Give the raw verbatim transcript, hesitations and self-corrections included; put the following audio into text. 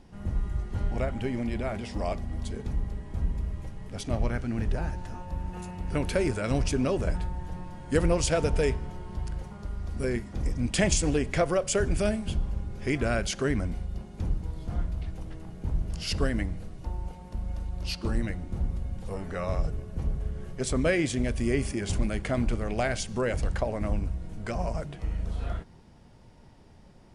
What happened to you when you died? Just rotten, that's it. That's not what happened when he died, though. They don't tell you that. I want you to know that. You ever notice how that they, they intentionally cover up certain things? He died screaming. Screaming. Screaming. Oh, God. It's amazing at the atheists when they come to their last breath are calling on God.